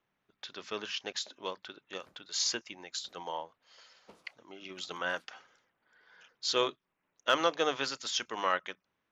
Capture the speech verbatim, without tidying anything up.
to the village next, well, to the, yeah, to the city next to the mall. Let me use the map. So I'm not gonna visit the supermarket